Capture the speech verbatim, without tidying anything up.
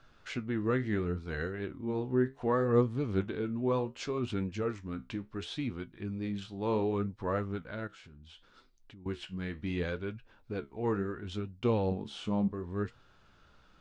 should be regular there, it will require a vivid and well-chosen judgment to perceive it in these low and private actions, to which may be added that order is a dull, sombre virtue.